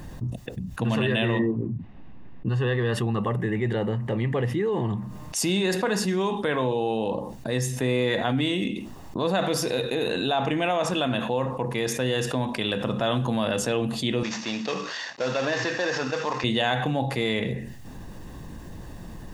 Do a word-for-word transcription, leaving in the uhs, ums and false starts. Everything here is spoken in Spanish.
como no en enero. Que, no sabía que había segunda parte. ¿De qué trata? ¿También parecido o no? Sí, es parecido, pero este, a mí, o sea, pues eh, la primera va a ser la mejor, porque esta ya es como que le trataron como de hacer un giro distinto, pero también es interesante porque ya como que